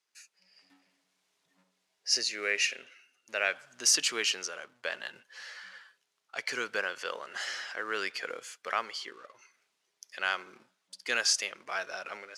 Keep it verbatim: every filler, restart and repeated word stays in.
situation that I've, the situations that I've been in, I could have been a villain. I really could have, but I'm a hero. And I'm going to stand by that. I'm going to